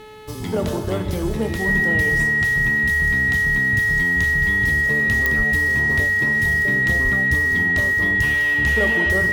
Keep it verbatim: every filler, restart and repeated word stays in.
locutor t v punto es. Locutor